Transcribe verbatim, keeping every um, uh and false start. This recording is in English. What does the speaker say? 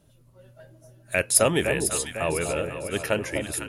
At some events, however, the country displays